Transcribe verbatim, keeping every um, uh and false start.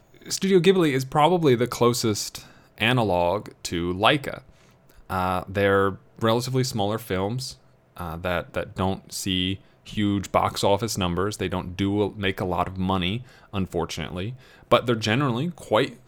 Studio Ghibli is probably the closest analog to Laika. Uh, they're relatively smaller films uh, that, that don't see huge box office numbers. They don't do make a lot of money, unfortunately, but they're generally quite